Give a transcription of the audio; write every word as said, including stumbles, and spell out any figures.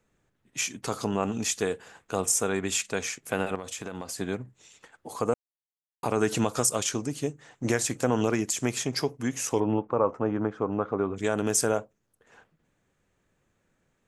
Şu takımların işte Galatasaray, Beşiktaş, Fenerbahçe'den bahsediyorum. O kadar aradaki makas açıldı ki gerçekten onlara yetişmek için çok büyük sorumluluklar altına girmek zorunda kalıyorlar. Yani mesela